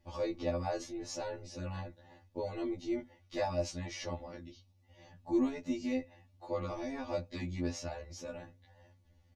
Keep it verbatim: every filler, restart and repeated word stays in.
بخوای گوزن رو سر میذارن با اونا میگیم گوزنای شمالی. گروه دیگه کلاهای هاتداگی به سر میذارن.